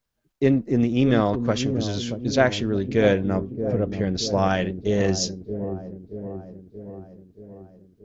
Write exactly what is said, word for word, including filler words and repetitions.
in in the email question, which is is actually really good, and I'll put it up here in the slide, is